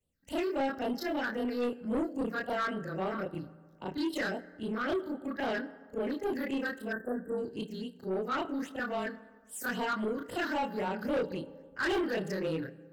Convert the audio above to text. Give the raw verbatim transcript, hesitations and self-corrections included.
थैव पञ्चवादने मुहुर्पूर्वतां गवामपि। अपि च इमान् कुक्कुटान् क्वणितघटिवत् वर्तन्तु इति को वा पृष्टवान्? सः मूर्खः व्याघ्रोऽपि अलं गर्जनेन।